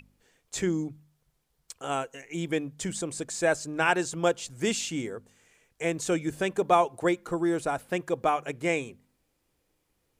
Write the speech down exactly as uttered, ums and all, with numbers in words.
to uh, even to some success, not as much this year. And so you think about great careers. I think about, again,